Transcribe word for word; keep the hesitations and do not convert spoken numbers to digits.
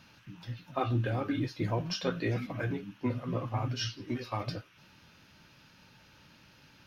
Abu Dhabi ist die Hauptstadt der Vereinigten Arabischen Emirate.